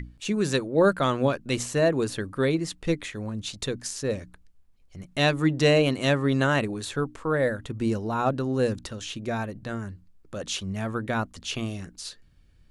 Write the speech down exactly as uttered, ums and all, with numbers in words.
She was at work on what they said was her greatest picture when she took sick. And every day and every night it was her prayer to be allowed to live till she got it done. But she never got the chance.